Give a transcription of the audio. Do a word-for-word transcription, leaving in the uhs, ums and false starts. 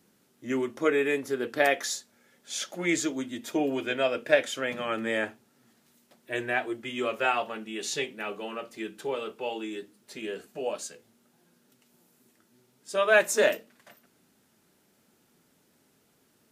you would put it into the PEX, squeeze it with your tool with another PEX ring on there, and that would be your valve under your sink now going up to your toilet bowl to your, to your faucet. So that's it.